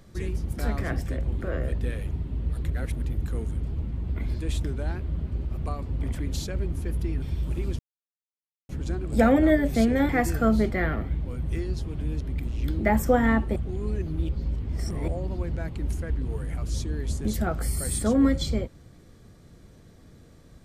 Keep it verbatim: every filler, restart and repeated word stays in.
sarcastic, but a day are catching COVID. In addition to that, about between seven fifty and when he was presented with y'all know the thing that has COVID down. Well, it is what it is because you that's what happened. All the way back in February, how serious this you talk so much shit.